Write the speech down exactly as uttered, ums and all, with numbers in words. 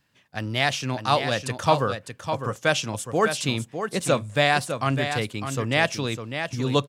a national, a outlet, national to cover outlet to cover a professional, a sports, professional team, sports it's team, a vast it's a undertaking. Vast undertaking. So naturally, so naturally, you look